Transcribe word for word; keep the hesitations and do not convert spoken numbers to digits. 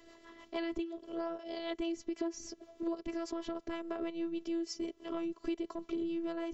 And I think and I think it's because work takes up so much of time, but when you reduce it or you quit it completely, you realize